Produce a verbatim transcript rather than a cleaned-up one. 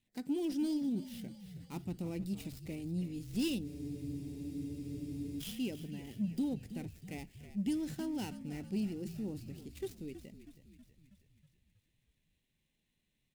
как можно лучше, а патологическое невезение, учебное, докторское, белохалатное появилось в воздухе. Чувствуете?